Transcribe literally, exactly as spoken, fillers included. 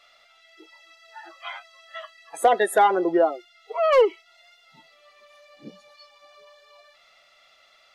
Asante sana ndugu yangu.